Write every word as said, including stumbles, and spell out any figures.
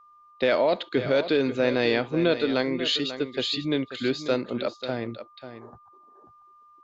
Der Ort gehörte in seiner jahrhundertelangen Geschichte verschiedenen Klöstern und Abteien.